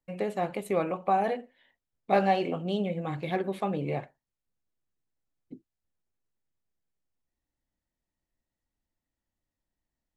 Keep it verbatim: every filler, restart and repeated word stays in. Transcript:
sabes que si van los padres, van a ir los niños y más que es algo familiar.